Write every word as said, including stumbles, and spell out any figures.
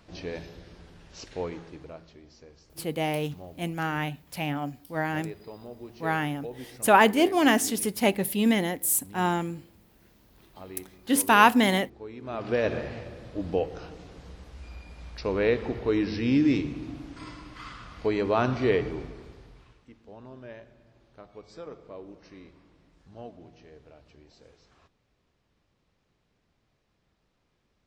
today in my town where I'm where I am. So I did want us just to take a few minutes, um, just five minutes. Čoveku koji živi po evanđelju i po onome kako crkva uči, moguće je, braćo i sestre.